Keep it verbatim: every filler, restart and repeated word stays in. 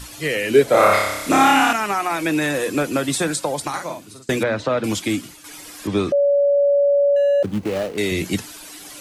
Helle, der... Nej, nej, nej, nej, men øh, når, når de selv står og snakker om det, så tænker jeg, så er det måske, du ved... Fordi det er øh, et